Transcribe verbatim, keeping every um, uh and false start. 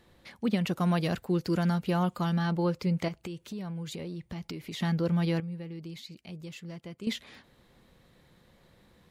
Ugyancsak a Magyar Kultúra Napja alkalmából tüntették ki a muzsiai Petőfi Sándor Magyar Művelődési Egyesületet is.